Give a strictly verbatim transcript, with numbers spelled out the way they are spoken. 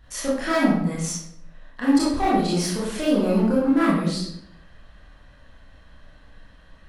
for kindness, and apologies for failure in good manners.